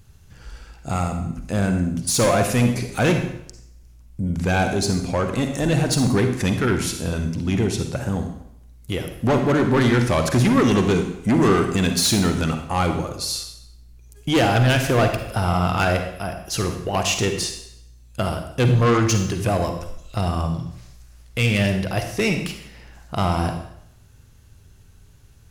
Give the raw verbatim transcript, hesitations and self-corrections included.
Um, and so I think I think that is in part, and, and it had some great thinkers and leaders at the helm. Yeah. What what are what are your thoughts? Because you were a little bit you were in it sooner than I was. Yeah, I mean, I feel like uh, I I sort of watched it uh, emerge and develop, um, and I think uh,